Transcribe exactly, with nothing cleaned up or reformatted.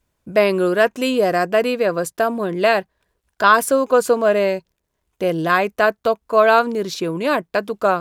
बेंगळूरांतली येरादारी वेवस्था म्हणल्यार कासव कसो मरे. ते लायतात तो कळाव निर्शेवणी हाडटा तुका.